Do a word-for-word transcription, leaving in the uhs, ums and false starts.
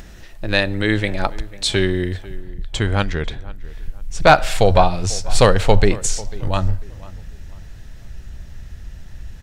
and then moving up to two hundred. It's about four bars, sorry, four beats. One.